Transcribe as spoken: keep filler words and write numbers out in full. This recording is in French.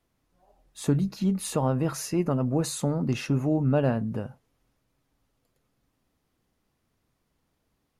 Ce liquide sera versé dans la boisson des chevaux malades.